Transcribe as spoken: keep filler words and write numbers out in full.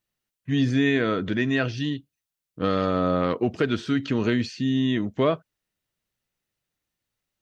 puiser euh, de l'énergie euh, auprès de ceux qui ont réussi ou quoi.